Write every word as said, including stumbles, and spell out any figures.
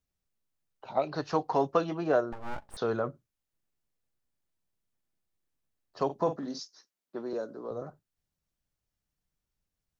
Kanka çok kolpa gibi geldi bu söylem. Çok popülist gibi geldi bana.